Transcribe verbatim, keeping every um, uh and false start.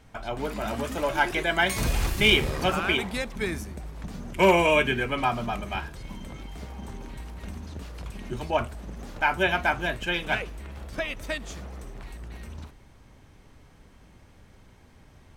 อาวุธอาวุธสโลว์ทาร์เก็ตได้ไหมนี่เพิ่มสปีดโอ้เดี๋ยวเดี๋ยวมันมามันมามันมาอยู่ข้างบนตามเพื่อนครับตามเพื่อนช่วยกันก่อน